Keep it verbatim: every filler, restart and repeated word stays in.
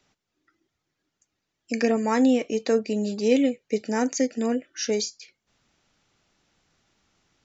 игромания итоги недели пятнадцать ноль шесть